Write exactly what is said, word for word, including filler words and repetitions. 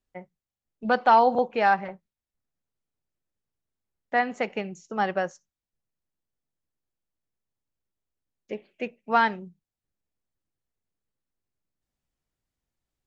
है। बताओ वो क्या है। टेन सेकेंड्स तुम्हारे पास। टिक टिक वन।